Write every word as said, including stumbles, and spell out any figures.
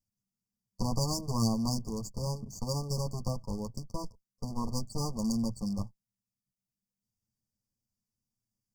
Tratamendua amaitu ostean, sobran geratutako botikak ez gordetzea gomendatzen da.